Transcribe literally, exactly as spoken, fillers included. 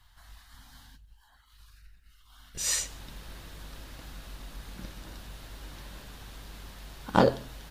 S- al-